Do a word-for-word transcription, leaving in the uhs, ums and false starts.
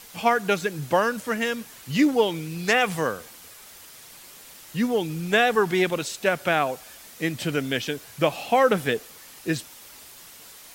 heart doesn't burn for him, you will never, you will never be able to step out into the mission. The heart of it is